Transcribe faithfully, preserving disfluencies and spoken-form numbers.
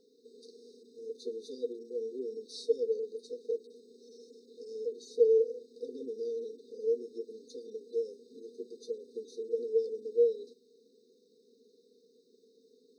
to reside in one room and serve out of the traffic. Uh, so I live in Ireland at any given time of day. You could be talking to anywhere in the world.